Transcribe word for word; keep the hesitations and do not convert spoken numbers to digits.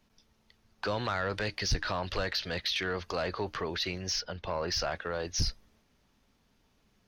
Gum arabic is a complex mixture of glycoproteins and polysaccharides.